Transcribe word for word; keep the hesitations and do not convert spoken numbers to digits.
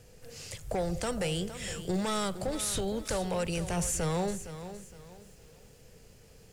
com também uma consulta, uma orientação